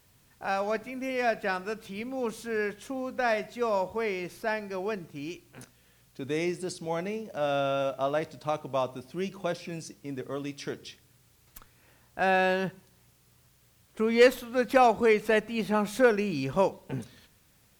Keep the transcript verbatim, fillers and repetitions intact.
呃，我今天要讲的题目是初代教会三个问题。Today's this morning, uh, I'd like to talk about the three questions in the early church. 呃，主耶稣的教会在地上设立以后，